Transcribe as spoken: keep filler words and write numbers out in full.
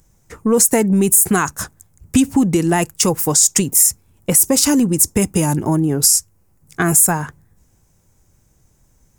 roasted meat snack people dey like chop for street, especially with pepper and onions? Answer.